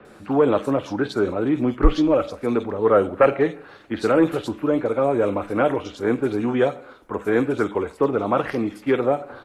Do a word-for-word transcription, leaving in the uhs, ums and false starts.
Estuvo en la zona sureste de Madrid, muy próximo a la estación depuradora de Butarque, y será la infraestructura encargada de almacenar los excedentes de lluvia procedentes del colector de la margen izquierda